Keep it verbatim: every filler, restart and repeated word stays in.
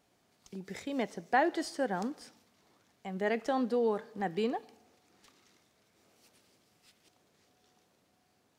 Ik begin met de buitenste rand en werk dan door naar binnen.